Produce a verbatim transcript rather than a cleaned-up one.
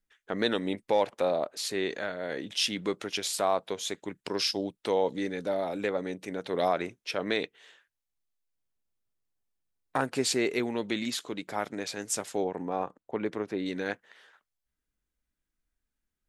A me non mi importa se eh, il cibo è processato, se quel prosciutto viene da allevamenti naturali. Cioè, a me, anche se è un obelisco di carne senza forma, con le proteine,